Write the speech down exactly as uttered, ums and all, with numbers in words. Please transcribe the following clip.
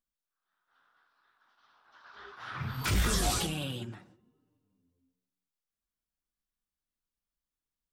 Good game.